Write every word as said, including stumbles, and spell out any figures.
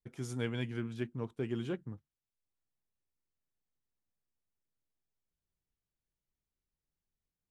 Herkesin evine girebilecek bir noktaya gelecek mi?